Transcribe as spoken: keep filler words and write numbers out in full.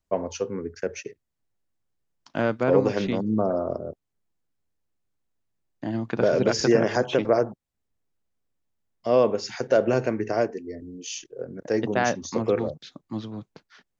أربع ماتشات ما بيكسبش يعني. آه بقاله واضح إن ماتشين هم يعني، هو كده بقى خسر بس آخر يعني حتى ماتشين. بعد اه بس حتى قبلها كان بيتعادل يعني، مش نتائجه مش بتاع مستقرة. مظبوط مظبوط